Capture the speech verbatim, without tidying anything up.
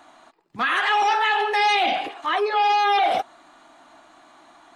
मारा ओरडा गुंडे अय्यो